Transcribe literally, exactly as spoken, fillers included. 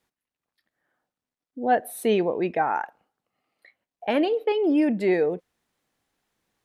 Let's see what we got. Anything you do